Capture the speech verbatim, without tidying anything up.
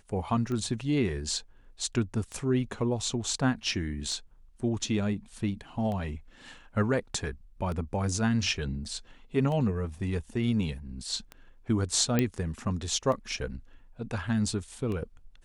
For hundreds of years stood the three colossal statues, forty-eight feet high, erected by the Byzantines in honor of the Athenians, who had saved them from destruction at the hands of Philip